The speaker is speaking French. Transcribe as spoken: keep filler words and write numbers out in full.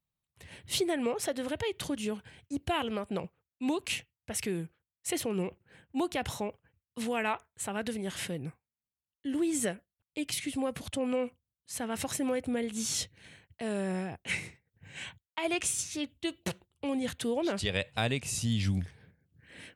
Finalement, ça devrait pas être trop dur. Il parle maintenant. Moque, parce que c'est son nom. Moque apprend. Voilà, ça va devenir fun. Louise, excuse-moi pour ton nom. Ça va forcément être mal dit. Euh... Alexis, de... on y retourne. Je dirais Alexis joue.